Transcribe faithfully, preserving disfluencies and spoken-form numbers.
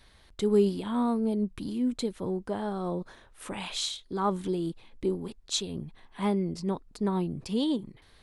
to a young and beautiful girl, fresh, lovely, bewitching, and not nineteen.